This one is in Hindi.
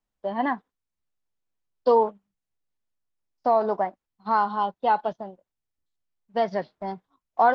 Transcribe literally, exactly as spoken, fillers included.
तो है ना। तो सौ लोग आए। हाँ हाँ, क्या पसंद है, वेज रखते हैं। और